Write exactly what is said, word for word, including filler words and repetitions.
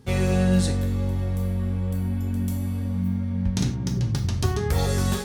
Music.